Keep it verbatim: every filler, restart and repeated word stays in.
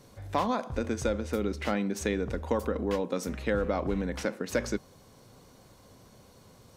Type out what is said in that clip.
thought that this episode is trying to say that the corporate world doesn't care about women except for sex